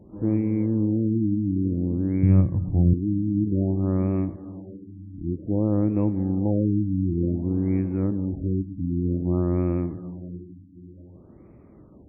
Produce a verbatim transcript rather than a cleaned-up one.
ويأخذونها وكان الله عزيزا حكيما